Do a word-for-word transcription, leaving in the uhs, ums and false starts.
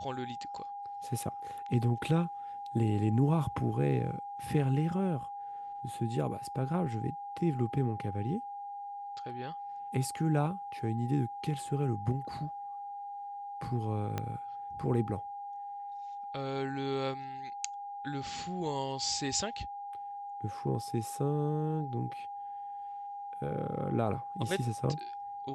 prend le lead, quoi. C'est ça. Et donc là, les, les noirs pourraient euh, faire l'erreur de se dire, bah, c'est pas grave, je vais développer mon cavalier. Très bien. Est-ce que là, tu as une idée de quel serait le bon coup pour, euh, pour les blancs? euh, le, euh, le fou en C cinq. Le fou en C cinq, donc... Euh, là, là. En Ici, fait, c'est ça.